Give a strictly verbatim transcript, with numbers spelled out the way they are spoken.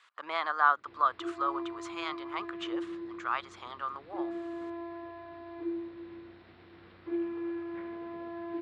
The man allowed the blood to flow into his hand and handkerchief and dried his hand on the wall.